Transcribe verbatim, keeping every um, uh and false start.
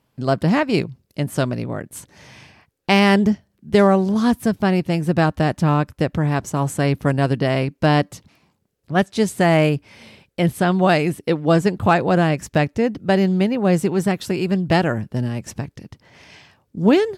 I'd love to have you in so many words. And there are lots of funny things about that talk that perhaps I'll say for another day, but let's just say in some ways it wasn't quite what I expected, but in many ways it was actually even better than I expected. When